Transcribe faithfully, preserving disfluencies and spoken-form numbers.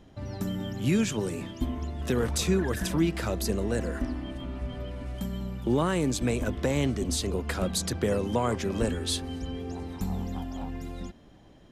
Usually, there are two or three cubs in a litter. Lions may abandon single cubs to bear larger litters.